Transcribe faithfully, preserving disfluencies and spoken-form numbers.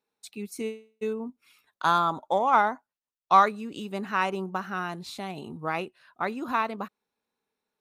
you to? Um, or are you even hiding behind shame, right? Are you hiding behind